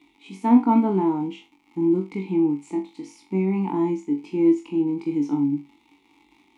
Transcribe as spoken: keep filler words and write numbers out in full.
She sank on the lounge and looked at him with such despairing eyes that tears came into his own.